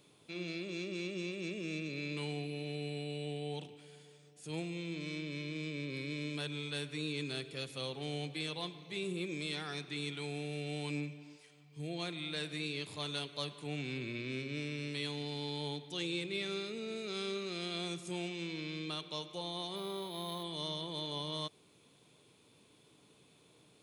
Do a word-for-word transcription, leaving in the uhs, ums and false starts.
النور ثم الذين كفروا بربهم يعدلون هو الذي خلقكم من طين ثم قضى